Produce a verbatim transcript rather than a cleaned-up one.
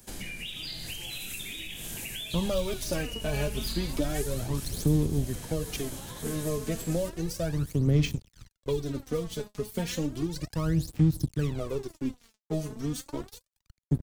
On my website, I have a free guide on how to tune in your chord shape, where you will get more inside information about an approach that professional blues guitarists use to play melodically over blues chords.